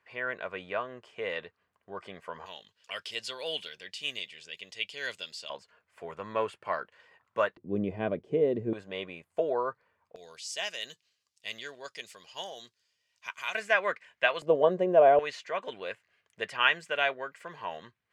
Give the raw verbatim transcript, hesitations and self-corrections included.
parent of a young kid working from home. Our kids are older, they're teenagers, they can take care of themselves for the most part. But when you have a kid who's maybe four or seven and you're working from home, h- how does that work? That was the one thing that I always struggled with. The times that I worked from home,